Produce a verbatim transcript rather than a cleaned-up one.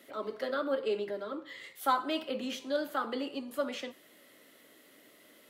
अमित का नाम और एमी का नाम, साथ में एक एडिशनल फैमिली इंफॉर्मेशन